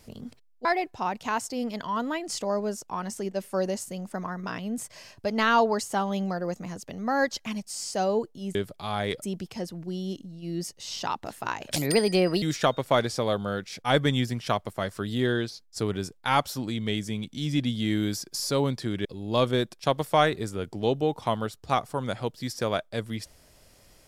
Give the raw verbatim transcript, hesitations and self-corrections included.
Started podcasting, an online store was honestly the furthest thing from our minds, but now we're selling Murder with My Husband merch, and it's so easy if I because we use Shopify. And we really do. We use Shopify to sell our merch. I've been using Shopify for years, so it is absolutely amazing, easy to use, so intuitive. Love it. Shopify is the global commerce platform that helps you sell at every